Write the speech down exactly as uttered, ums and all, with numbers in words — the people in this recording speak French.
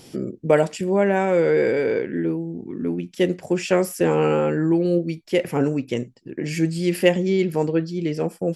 Bon, alors tu vois là, euh, le, le week-end prochain, c'est un long week-end, enfin long week-end. Le jeudi est férié, le vendredi, les enfants